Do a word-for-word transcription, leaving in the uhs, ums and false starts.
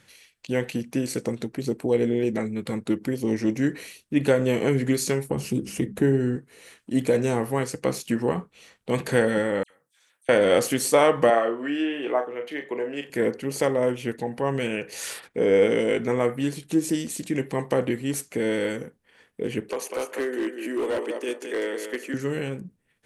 qui ont quitté cette entreprise pour aller dans notre entreprise aujourd'hui, ils gagnent un virgule cinq fois ce, ce que ils gagnaient avant, je ne sais pas si tu vois. Donc, euh, euh, sur ça, bah oui, la conjoncture économique, euh, tout ça là, je comprends, mais euh, dans la vie, si tu, si, si tu ne prends pas de risques, euh, je pense pas que tu auras peut-être euh, ce que tu veux, hein.